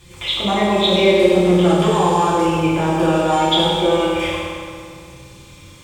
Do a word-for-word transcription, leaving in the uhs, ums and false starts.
Cu mare mulțumire că sunt într-a doua oară invitată la această